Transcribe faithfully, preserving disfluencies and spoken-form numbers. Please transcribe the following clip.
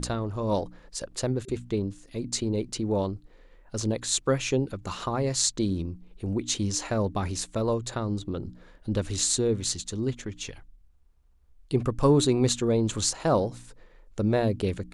Town Hall, September fifteenth, eighteen eighty-one, as an expression of the high esteem in which he is held by his fellow townsmen and of his services to literature. In proposing Mister Ainsworth's health, the mayor gave a